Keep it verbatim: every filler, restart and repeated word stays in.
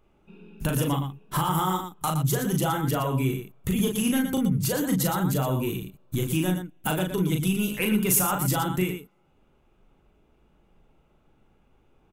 तर्जमा, हाँ हाँ अब जल्द जान जाओगे, फिर यकीनन तुम जल्द जान जाओगे। यकीनन अगर तुम यकीनी इल्म के साथ जानते